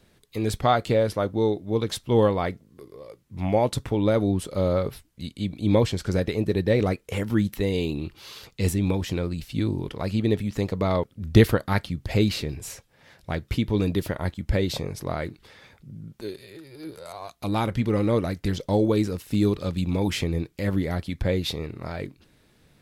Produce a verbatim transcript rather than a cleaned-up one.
in this podcast, like we'll we'll explore like multiple levels of e- emotions, because at the end of the day, like everything is emotionally fueled. Like even if you think about different occupations, like people in different occupations, like a lot of people don't know, like there's always a field of emotion in every occupation. Like